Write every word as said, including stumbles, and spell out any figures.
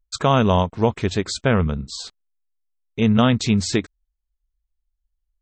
Skylark rocket experiments. In nineteen sixty